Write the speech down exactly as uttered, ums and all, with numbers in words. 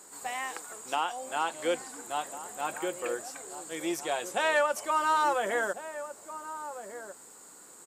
fat or not old. Not good. Not not good birds. Look at these guys. Hey, what's going on over here? Hey, what's going on over here?